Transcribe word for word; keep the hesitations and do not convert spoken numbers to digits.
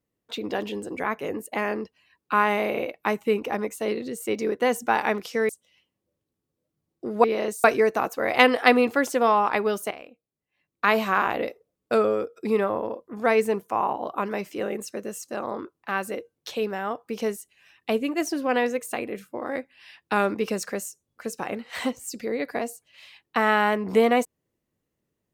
watching Dungeons and Dragons, and I I think I'm excited to see do with this, but I'm curious what, what your thoughts were. And I mean, first of all, I will say I had a, you know, rise and fall on my feelings for this film as it came out, because I think this was one I was excited for, um, because Chris Chris Pine, Superior Chris, and then I